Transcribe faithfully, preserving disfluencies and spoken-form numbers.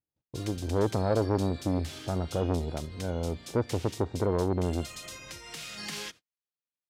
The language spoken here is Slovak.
Že je to na rozhodnutí pána Kazimíra. Cez to všetko si treba uvedomiť, že